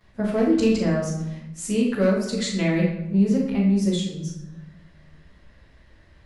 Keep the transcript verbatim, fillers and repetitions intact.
For further details, see Grove's Dictionary, Music and Musicians.